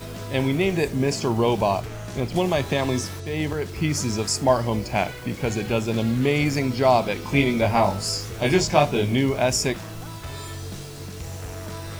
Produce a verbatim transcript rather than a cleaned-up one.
and we named it Mister Robot. And it's one of my family's favorite pieces of smart home tech because it does an amazing job at cleaning the house. I just got the new Essek